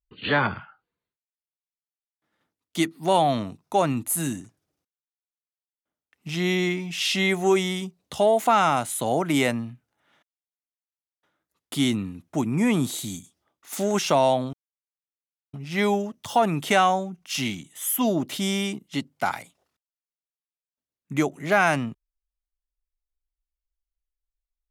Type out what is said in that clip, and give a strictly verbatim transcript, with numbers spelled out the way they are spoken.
Ja. 急往趕子。二是為拖發所練，今不允許附上又斷橋至蘇堤一帶。六然